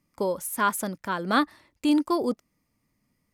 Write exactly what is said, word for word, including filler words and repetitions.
को शासनकालमा तिनको